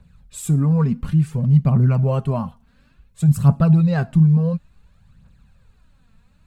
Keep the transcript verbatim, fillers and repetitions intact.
selon les prix fournis par le laboratoire. Ce ne sera pas donné à tout le monde.